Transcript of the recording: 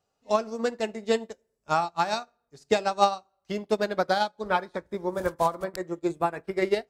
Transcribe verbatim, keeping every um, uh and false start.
All women contingent आया। इसके अलावा थीम तो मैंने बताया आपको, नारी शक्ति वुमेन एम्पावरमेंट है जो कि इस बार रखी गई है।